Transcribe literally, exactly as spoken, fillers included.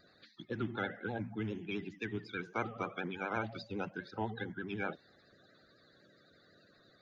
Eduka Ühendkuningriigis tegutsevaid startup'e, mille väärtust hinnatakse rohkem kui miljard.